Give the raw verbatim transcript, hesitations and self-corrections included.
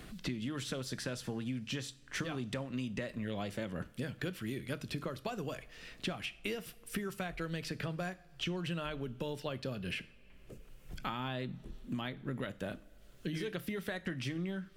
dude, you were so successful. You just truly yeah. don't need debt in your life ever. Yeah, good for you. You got the two cards. By the way, Josh, if Fear Factor makes a comeback, George and I would both like to audition. I might regret that. Are you like a Fear Factor Junior?